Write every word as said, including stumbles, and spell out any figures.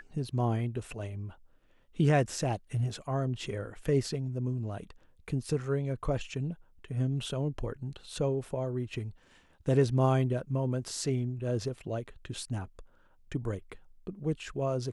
his mind aflame. He had sat in his armchair, facing the moonlight, considering a question to him so important, so far-reaching, that his mind at moments seemed as if like to snap, to break, but which was